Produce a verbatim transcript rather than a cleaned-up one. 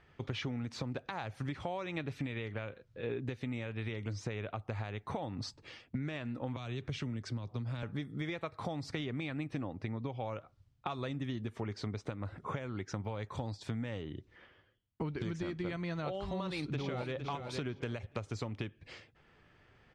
och personligt som det är. För vi har inga definierade regler, eh, definierade regler som säger att det här är konst. Men om varje person liksom att de här... Vi, vi vet att konst ska ge mening till någonting, och då har alla individer får liksom bestämma själv liksom, vad är konst för mig. Och det, det är det jag menar. Att om konst man inte då, kör det absolut det lättaste som typ